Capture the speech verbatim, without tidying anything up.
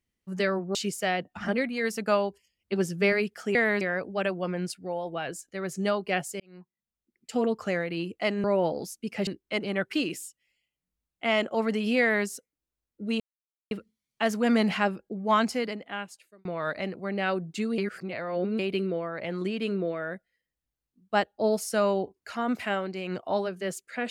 There, she said, one hundred years ago, it was very clear what a woman's role was. There was no guessing, total clarity and roles because an inner peace. And over the years, we, as women, have wanted and asked for more, and we're now doing our own, dating more and leading more, but also compounding all of this pressure